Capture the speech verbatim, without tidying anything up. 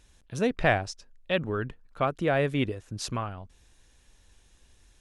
As they passed, Edward caught the eye of Edith and smiled.